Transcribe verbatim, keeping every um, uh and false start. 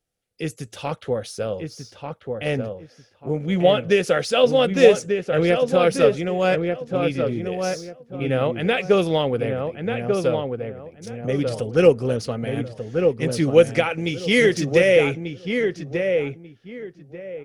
is to talk to ourselves. Is to talk to ourselves. And when we want this, ourselves want this, this, and we have to tell ourselves, you know what? We have to tell ourselves, you know what? You know, and that goes along with everything. And that goes along with everything. Maybe just a little glimpse, my man, into what's gotten me here today. Here today.